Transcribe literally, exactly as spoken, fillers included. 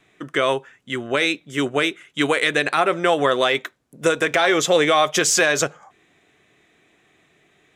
go, you wait, you wait, you wait, and then out of nowhere, like, the, the guy who's holding off just says,